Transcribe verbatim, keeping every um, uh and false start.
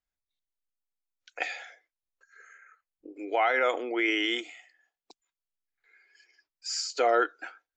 why don't we start